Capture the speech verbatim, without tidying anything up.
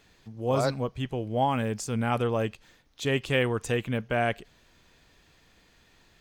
wasn't what? what people wanted. So now they're like, J K, we're taking it back.